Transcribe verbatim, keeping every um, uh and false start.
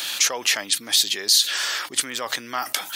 control change messages, which means I can map